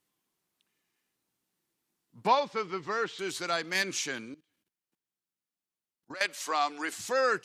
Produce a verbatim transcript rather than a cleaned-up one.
Both of the verses that I mentioned, read from, refer